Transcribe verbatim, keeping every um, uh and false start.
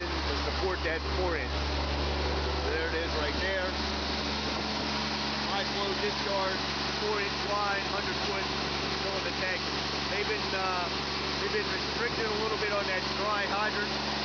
to support that four inch. There it is right there. High flow discharge, four inch line, one hundred foot filling the tank. They've been uh, they've been restricted a little bit on that dry hydrant.